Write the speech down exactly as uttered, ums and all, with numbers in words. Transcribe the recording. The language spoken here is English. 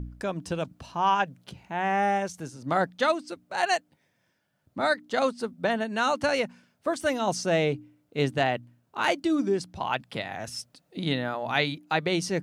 Welcome to the podcast. This is Mark Joseph Bennett. Mark Joseph Bennett. And I'll tell you, first thing I'll say is that I do this podcast, you know, I, I basically